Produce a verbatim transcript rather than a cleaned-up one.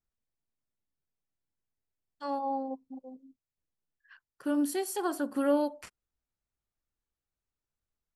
어, 그럼 스위스 가서 그렇게